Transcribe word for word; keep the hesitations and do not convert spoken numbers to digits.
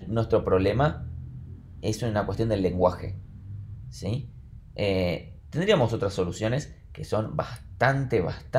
Nuestro problema es una cuestión del lenguaje, ¿sí? Eh, tendríamos otras soluciones que son bastante, bastante